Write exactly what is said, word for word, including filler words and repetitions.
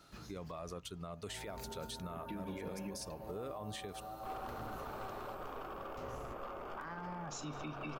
Joba zaczyna doświadczać na, na różne sposoby. On się... W... Ah, sí, sí, sí.